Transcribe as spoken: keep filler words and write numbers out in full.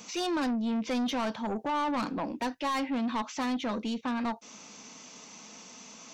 試問現正在土瓜灣龍德街勸學生早啲返屋